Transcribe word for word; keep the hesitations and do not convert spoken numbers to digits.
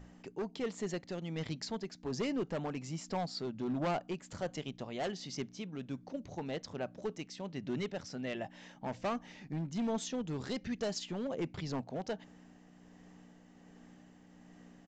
auxquels ces acteurs numériques sont exposés, notamment l'existence de lois extraterritoriales susceptibles de compromettre la protection des données personnelles. Enfin, une dimension de réputation est prise en compte.